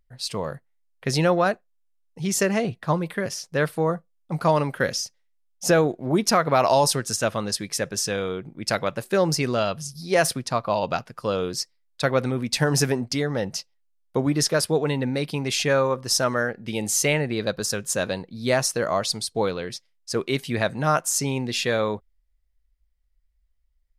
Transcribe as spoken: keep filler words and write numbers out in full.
store. Because you know what? He said, hey, call me Chris. Therefore, I'm calling him Chris. So we talk about all sorts of stuff on this week's episode. We talk about the films he loves. Yes, we talk all about the clothes. Talk about the movie Terms of Endearment. But we discuss what went into making the show of the summer, the insanity of episode seven. Yes, there are some spoilers. So if you have not seen the show,